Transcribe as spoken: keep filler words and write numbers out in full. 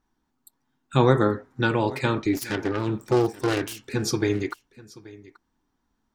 However, not all counties have their own full-fledged Pennsylvania.